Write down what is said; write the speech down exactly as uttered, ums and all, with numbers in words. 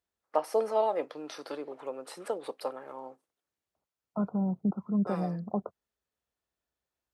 낯선 사람이 문 두드리고 그러면 진짜 무섭잖아요. 맞아요. 진짜 그런 예. 경우 어떡